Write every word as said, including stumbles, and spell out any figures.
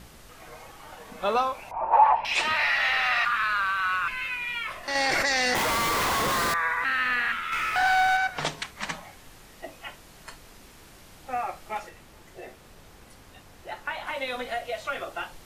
Hello? Oh, classic. Hi, hi Naomi. Uh, yeah, sorry about that.